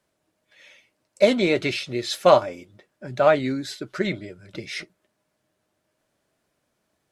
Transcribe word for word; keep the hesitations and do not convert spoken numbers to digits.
Any edition is fine, and I use the premium edition.